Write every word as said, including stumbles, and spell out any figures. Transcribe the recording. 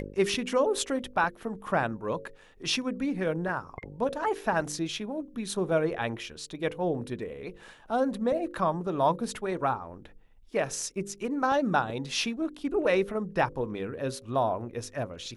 If she drove straight back from Cranbrook, she would be here now, but I fancy she won't be so very anxious to get home today, and may come the longest way round. Yes, it's in my mind she will keep away from Dapplemere as long as ever she